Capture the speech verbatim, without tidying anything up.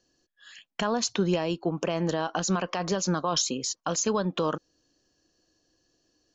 Cal estudiar i comprendre els mercats i els negocis, el seu entorn.